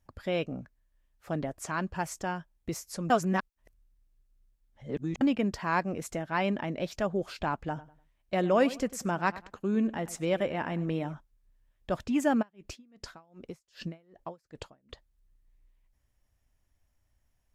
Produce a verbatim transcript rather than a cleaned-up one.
prägen, von der Zahnpasta bis zum Tausender. In einigen Tagen ist der Rhein ein echter Hochstapler. Er leuchtet smaragdgrün, als wäre er ein Meer. Doch dieser maritime Traum ist schnell ausgeträumt.